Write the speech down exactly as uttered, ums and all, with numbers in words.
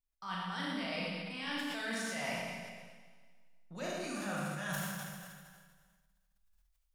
on Monday and Thursday. When you have math